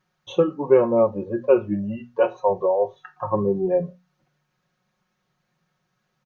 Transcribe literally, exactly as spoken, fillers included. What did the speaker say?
Seul gouverneur des États-Unis d'ascendance arménienne.